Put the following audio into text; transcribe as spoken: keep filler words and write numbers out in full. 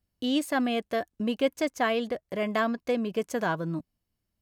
ഈ സമയത്ത് മികച്ച ചൈൽഡ് രണ്ടാമത്തെ മികച്ചതാവുന്നു.